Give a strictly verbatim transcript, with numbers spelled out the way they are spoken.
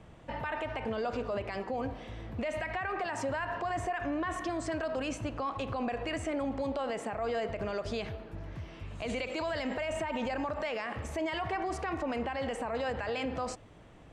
Parque Tecnológico de Cancún, destacaron que la ciudad puede ser más que un centro turístico y convertirse en un punto de desarrollo de tecnología. El directivo de la empresa, Guillermo Ortega, señaló que buscan fomentar el desarrollo de talentos